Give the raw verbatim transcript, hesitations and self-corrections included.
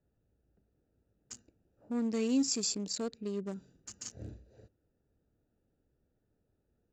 хонда инси семьсот либо